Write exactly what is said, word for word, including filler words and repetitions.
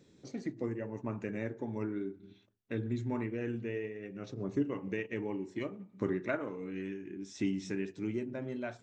No sé si podríamos mantener como el, el mismo nivel de, no sé cómo decirlo, de evolución, porque claro, eh, si se destruyen también las